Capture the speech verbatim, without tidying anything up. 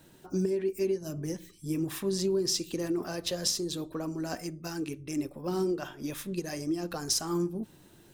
Mary Elizabeth ye mufuzi w'ensikirano akyasinze okulamula ebbanga eddene kubanga yafugira emyaka nsanvu